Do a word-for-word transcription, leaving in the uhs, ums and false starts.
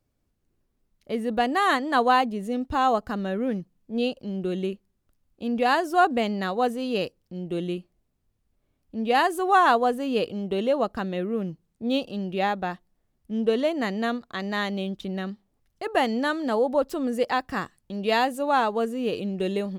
Edziban a na wɔagye dzin paa wɔ Cameroon nye ndole. Nduadzewa bɛn na wɔdze yɛ ndole? Nduadzewa a wɔdze yɛ ndole wɔ Cameroon nye nduaba, ndole nam anaa nantwinam. Ebɛn nam na wobotum dze aka nduadzewa a wɔdze yɛ ndole ho.